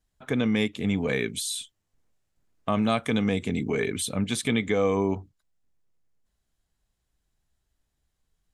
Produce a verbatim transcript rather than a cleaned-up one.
going to make any waves. I'm not going to make any waves. I'm just going to go